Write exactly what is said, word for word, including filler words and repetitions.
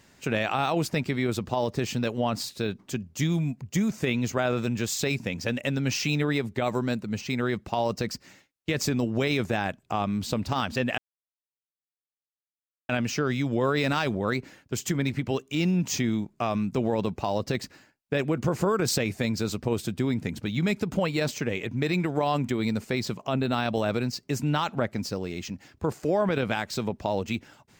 Today, I always think of you as a politician that wants to to do do things rather than just say things. And and the machinery of government, the machinery of politics gets in the way of that um, sometimes. And, and I'm sure you worry and I worry. There's too many people into um, the world of politics that would prefer to say things as opposed to doing things. But you make the point yesterday, admitting to wrongdoing in the face of undeniable evidence is not reconciliation. Performative acts of apology